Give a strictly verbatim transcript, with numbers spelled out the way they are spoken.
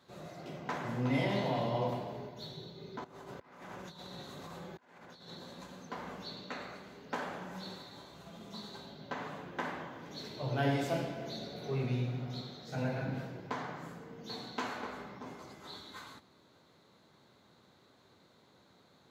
name of organization, कोई भी संगठन।